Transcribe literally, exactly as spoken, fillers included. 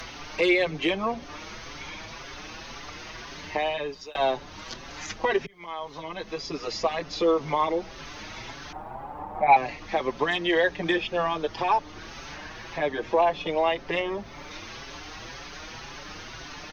A M General has uh, quite a few miles on it. This is a side serve model. Uh, have a brand new air conditioner on the top. Have your flashing light there.